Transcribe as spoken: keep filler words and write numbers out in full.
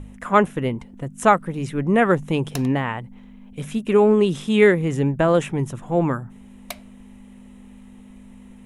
confident that Socrates would never think him mad if he could only hear his embellishments of Homer.